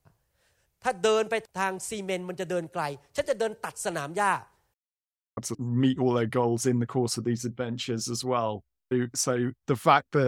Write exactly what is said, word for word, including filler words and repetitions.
ถ้าเดินไปทางซีเมนต์มันจะเดินไกลฉันจะเดินตัดสนามหญ้า meet all their goals in the course of these adventures as well. So the fact that